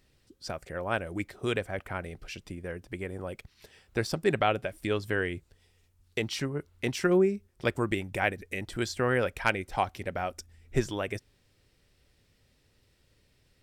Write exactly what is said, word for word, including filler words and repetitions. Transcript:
South Carolina. We could have had Kanye and Pusha T there at the beginning. Like, there's something about it that feels very intro intro-y, like we're being guided into a story, like Kanye talking about his legacy.